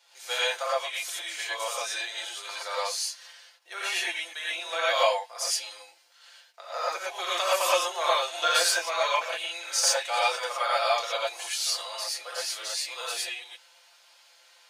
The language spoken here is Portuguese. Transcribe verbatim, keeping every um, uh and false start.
né, tava bem frio, chegou a fazer menos dois graus. E eu achei bem, bem legal, assim, até porque eu tava fazendo não deve ser tão legal pra quem sai de casa, vai trabalhar, vai trabalhar em construção, assim, vai se ver assim, não sei.